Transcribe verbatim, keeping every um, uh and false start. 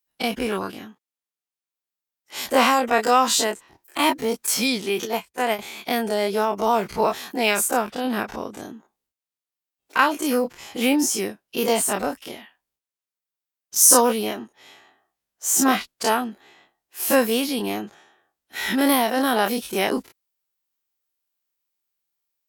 Epilogen. Det här bagaget är betydligt lättare än det jag bar på när jag startade den här podden. Alltihop ryms ju i dessa böcker. Sorgen, smärtan, förvirringen, men även alla viktiga upp